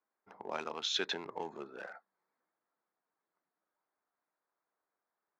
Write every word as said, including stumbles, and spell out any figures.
while I was sitting over there.